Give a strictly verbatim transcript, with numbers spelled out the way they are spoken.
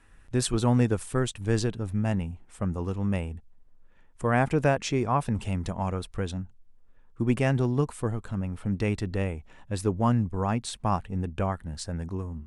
This was only the first visit of many from the little maid, for after that she often came to Otto's prison, who began to look for her coming from day to day as the one bright spot in the darkness and the gloom.